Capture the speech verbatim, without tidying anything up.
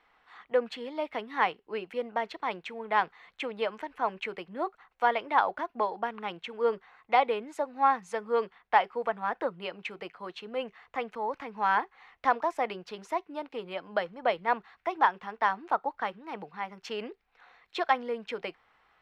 Đồng chí Lê Khánh Hải, Ủy viên Ban Chấp hành Trung ương Đảng, Chủ nhiệm Văn phòng Chủ tịch nước và lãnh đạo các bộ ban ngành Trung ương đã đến dâng hoa, dâng hương tại khu văn hóa tưởng niệm Chủ tịch Hồ Chí Minh, thành phố Thanh Hóa, thăm các gia đình chính sách nhân kỷ niệm bảy mươi bảy năm Cách mạng tháng tám và Quốc khánh ngày hai tháng chín. Trước anh linh Chủ tịch